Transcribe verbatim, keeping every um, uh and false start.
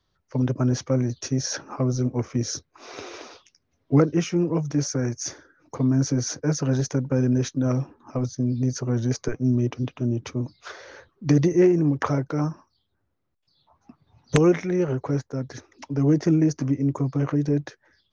from the municipality's housing office. When issuing of these sites commences as registered by the National Housing Needs Register in May twenty twenty-two, the D A in Muqhaka boldly requests that the waiting list be incorporated